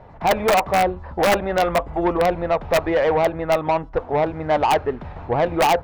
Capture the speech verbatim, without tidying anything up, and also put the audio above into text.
هل يعقل؟ وهل من المقبول؟ وهل من الطبيعي؟ وهل من المنطق؟ وهل من العدل؟ وهل يعد